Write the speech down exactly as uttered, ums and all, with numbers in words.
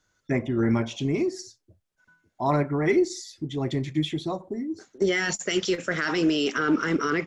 Thank you very much, Janice. Anna Grace, would you like to introduce yourself, please? Yes, thank you for having me. Um, I'm Anna